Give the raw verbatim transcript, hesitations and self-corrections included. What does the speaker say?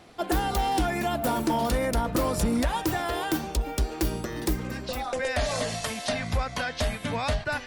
Da loira, da morena bronzeada. Te pega, e te bota, te bota.